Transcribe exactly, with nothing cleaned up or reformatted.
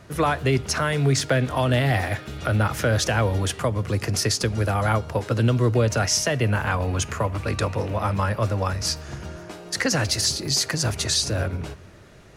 Like the time we spent on air and that first hour was probably consistent with our output, but the number of words I said in that hour was probably double what I might otherwise. It's because I just, it's because I've just um,